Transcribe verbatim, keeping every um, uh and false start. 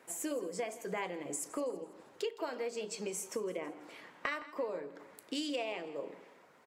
Azul, já estudaram na school? Que quando a gente mistura a cor yellow